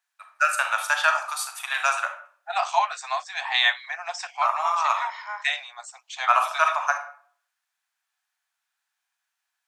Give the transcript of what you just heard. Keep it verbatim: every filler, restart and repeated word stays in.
المسلسل نفسها شبه قصة الفيل الأزرق. لا لا خالص، انا قصدي هيعملوا نفس الحوار آه. تاني مثلا، مش أنا هيعملوا فكرت حاجة